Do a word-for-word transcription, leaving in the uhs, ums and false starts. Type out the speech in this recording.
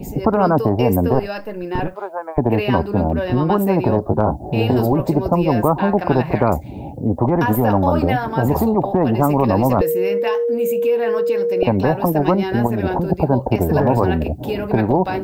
si de pronto esto iba a terminar creándole un problema más serio en los próximos días a Kamala Harris. Hasta hoy nada más se supo, parece que la vicepresidenta ni siquiera anoche lo tenía claro, hasta mañana se levantó y dijo, esta es la persona que quiero que me acompañe.